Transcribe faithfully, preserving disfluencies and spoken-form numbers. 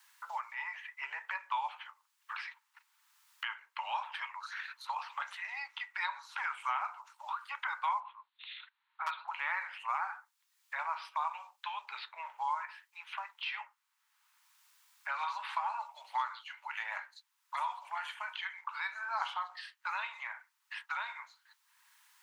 japonês, ele é pedófilo. Assim, pedófilo? Nossa, mas que, que termo pesado. Por que pedófilo? As mulheres lá, elas falam todas com voz infantil. Elas não falam com voz de mulher, falam com voz infantil. Inclusive, eles achavam estranha, estranho